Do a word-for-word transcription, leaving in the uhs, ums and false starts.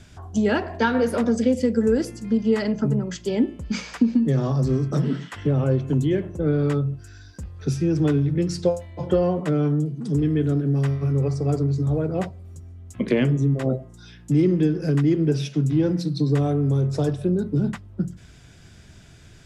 Dirk, damit ist auch das Rätsel gelöst, wie wir in Verbindung stehen. Ja, also ja, ich bin Dirk. Äh, Christine ist meine Lieblingstochter ähm, und nehme mir dann immer in der Rösterei so ein bisschen Arbeit ab. Okay. Wenn sie mal neben, de, äh, neben des Studierens sozusagen mal Zeit findet. Ne?